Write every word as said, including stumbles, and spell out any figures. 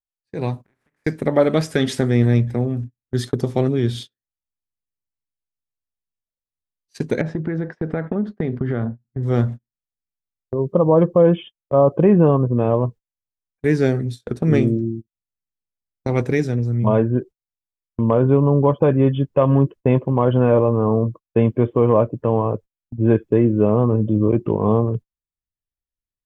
Sei lá. Você trabalha bastante também, né, então, por isso que eu tô falando isso. Você tá essa empresa que você tá há quanto tempo já, Ivan? Eu trabalho faz há três anos nela. Três anos. Eu também. E, Estava há três anos na minha. mas, mas eu não gostaria de estar muito tempo mais nela, não. Tem pessoas lá que estão há dezesseis anos, dezoito anos.